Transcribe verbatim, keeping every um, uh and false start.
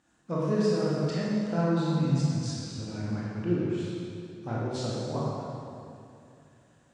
Of this, out of ten thousand instances that I might produce, I will cite one.